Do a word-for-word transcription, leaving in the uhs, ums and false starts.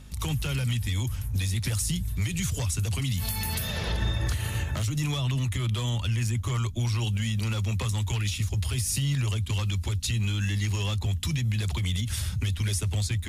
Quant à la météo, des éclaircies, mais du froid cet après-midi. Un jeudi noir donc dans les écoles aujourd'hui. Nous n'avons pas encore les chiffres précis. Le rectorat de Poitiers ne les livrera qu'en tout début d'après-midi. Mais tout laisse à penser que